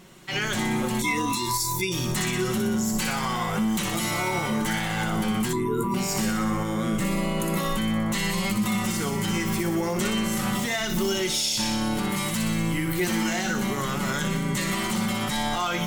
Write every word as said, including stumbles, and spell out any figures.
Until his feet feel is gone, all around till he's gone. So if your woman's devilish, you can let her run.